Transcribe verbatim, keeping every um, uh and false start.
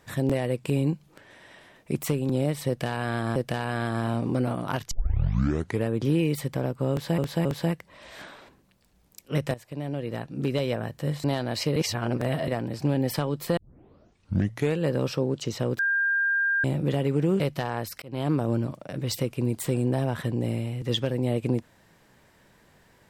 jendearekin hitz eginez eta eta bueno, artxiak erabiliz eta horako gauzak eta azkenean hori da, bidaia bat, ez? Nean hasiera izan, eran ez nuen ezagutzen Mikel edo oso gutxi ezagutzen berari buruz eta azkenean, ba bueno, besteekin hitz egin da, ba jende desberdinarekin